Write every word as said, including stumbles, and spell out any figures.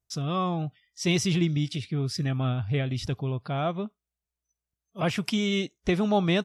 sem esses limites que o cinema realista colocava. Eu acho que teve um momento